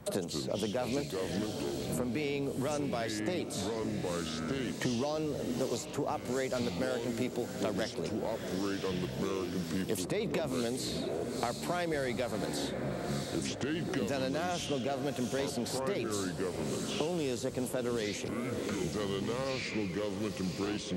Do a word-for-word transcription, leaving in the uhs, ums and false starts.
of the government from being run by states run by states to run that was to operate on the American people directly. To operate on the American people. If state governments are primary governments, if state governments then a national government embracing states only is a confederation. Then a national government embracing